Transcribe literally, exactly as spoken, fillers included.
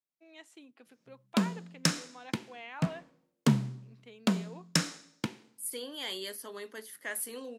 assim, que eu fico preocupada, porque minha mãe mora com ela, entendeu? Sim, aí a sua mãe pode ficar sem luz,